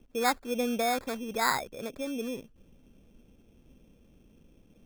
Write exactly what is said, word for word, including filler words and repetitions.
He left it in there till he died, and it came to me.